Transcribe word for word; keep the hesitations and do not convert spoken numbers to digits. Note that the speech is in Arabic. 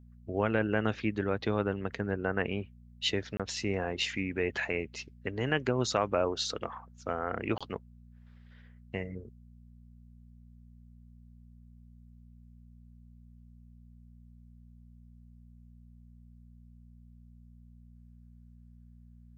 ولا اللي انا فيه دلوقتي هو ده المكان اللي انا ايه شايف نفسي عايش فيه بقية حياتي، لان هنا الجو صعب اوي الصراحة فيخنق يعني.